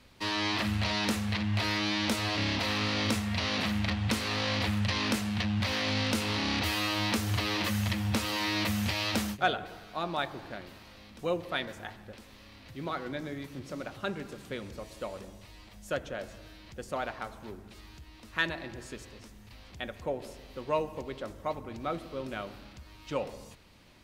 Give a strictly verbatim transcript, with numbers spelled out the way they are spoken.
Hello, I'm Michael Caine, world famous actor. You might remember me from some of the hundreds of films I've starred in, such as The Cider House Rules, Hannah and Her Sisters, and of course, the role for which I'm probably most well known, Jaws.